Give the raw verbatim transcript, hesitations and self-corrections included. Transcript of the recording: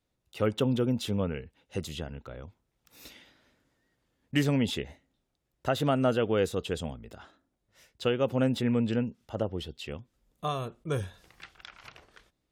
결정적인 증언을 해주지 않을까요? 류성민 씨, 다시 만나자고 해서 죄송합니다. 저희가 보낸 질문지는 받아보셨지요? 아, 네.